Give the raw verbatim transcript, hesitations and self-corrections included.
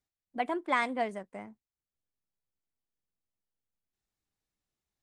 But हम plan कर सकते हैं।